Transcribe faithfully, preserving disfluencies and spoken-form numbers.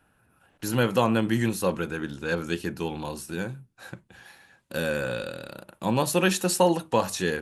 Bizim evde annem bir gün sabredebildi evde kedi olmaz diye. Ee, ondan sonra işte saldık bahçeye.